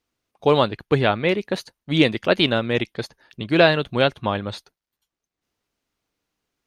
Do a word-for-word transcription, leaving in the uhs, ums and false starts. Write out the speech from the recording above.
kolmandik Põhja-Ameerikast, viiendik Ladina-Ameerikast ning ülejäänud mujalt maailmast.